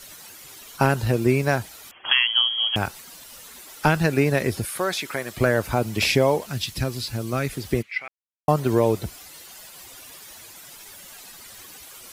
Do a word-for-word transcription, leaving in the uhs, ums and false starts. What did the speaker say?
Angelina. Uh, Angelina is the first Ukrainian player I've had on the show, and she tells us how life has been on the road.